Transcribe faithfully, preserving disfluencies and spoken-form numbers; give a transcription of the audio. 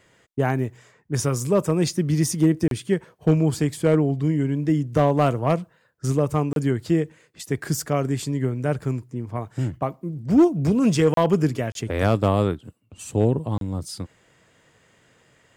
Yani mesela Zlatan'a işte birisi gelip demiş ki homoseksüel olduğu yönünde iddialar var. Zlatan da diyor ki işte kız kardeşini gönder kanıtlayayım falan. Hı. Bak bu bunun cevabıdır gerçekten. Veya daha da sor anlatsın.